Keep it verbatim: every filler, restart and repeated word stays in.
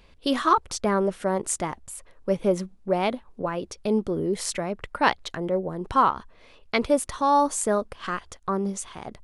He hopped down the front steps with his red, white, and blue striped crutch under one paw, and his tall silk hat on his head.